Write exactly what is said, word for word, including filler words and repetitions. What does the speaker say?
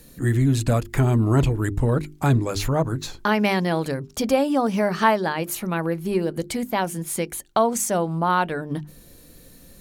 Reviews dot com Rental Report. I'm Les Roberts. I'm Ann Elder. Today you'll hear highlights from our review of the two thousand six Oh So Modern